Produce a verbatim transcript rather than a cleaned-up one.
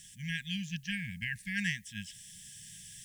We might lose a job, our finances